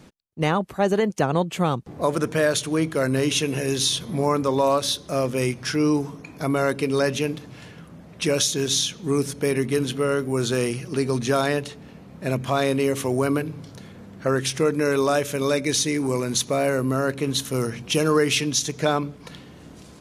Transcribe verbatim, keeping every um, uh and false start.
Now President Donald Trump. Over the past week, our nation has mourned the loss of a true American legend. Justice Ruth Bader Ginsburg was a legal giant and a pioneer for women. Her extraordinary life and legacy will inspire Americans for generations to come.